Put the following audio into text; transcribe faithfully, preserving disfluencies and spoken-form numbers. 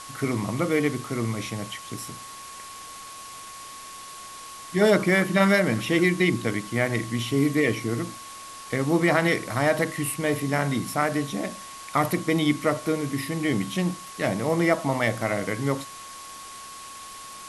Kırılmam da böyle bir kırılma işin açıkçası. Yok yok, köye falan vermedim. Şehirdeyim tabii ki. Yani bir şehirde yaşıyorum. E, bu bir hani hayata küsme falan değil. Sadece artık beni yıprattığını düşündüğüm için yani onu yapmamaya karar verdim. Yoksa